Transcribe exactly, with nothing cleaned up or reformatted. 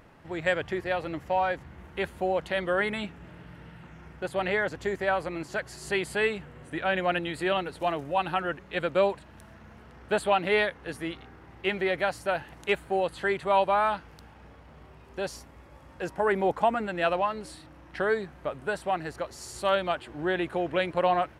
We have a two thousand five F four Tamburini. This one here is a two thousand six C C. It's the only one in New Zealand. It's one of one hundred ever built. This one here is the M V Agusta F four three twelve R. This is probably more common than the other ones, true, but this one has got so much really cool bling put on it.